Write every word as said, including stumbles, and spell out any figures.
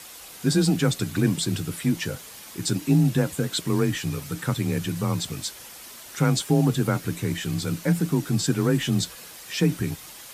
This isn't just a glimpse into the future, it's an in-depth exploration of the cutting-edge advancements, transformative applications, and ethical considerations shaping